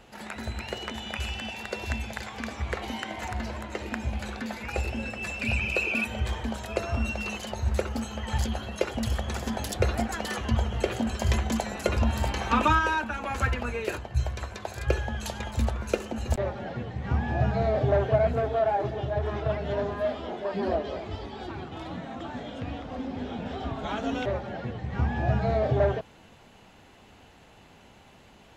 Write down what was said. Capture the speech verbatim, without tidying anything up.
लवकर